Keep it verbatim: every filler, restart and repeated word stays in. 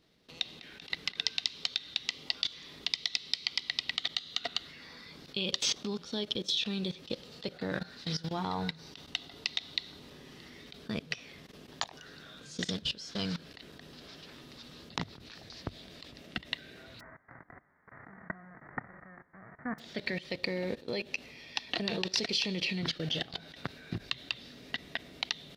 It looks like it's trying to get thicker as well. Like, this is interesting. Thicker, thicker, like, I don't know, it looks like it's trying to turn into a gel.